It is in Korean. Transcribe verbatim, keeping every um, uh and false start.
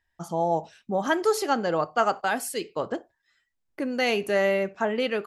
가서 뭐 한두 시간 내로 왔다 갔다 할 수 있거든? 근데 이제 발리를